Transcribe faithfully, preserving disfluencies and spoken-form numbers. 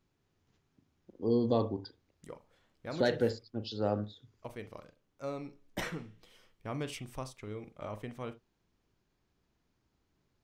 War gut. Ja. Zweitbestes Match des Abends. Auf jeden Fall. Ähm, wir haben jetzt schon fast, Entschuldigung, äh, auf jeden Fall